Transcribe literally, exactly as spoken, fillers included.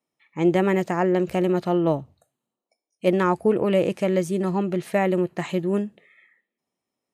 عندما نتعلم كلمة الله إن عقول أولئك الذين هم بالفعل متحدون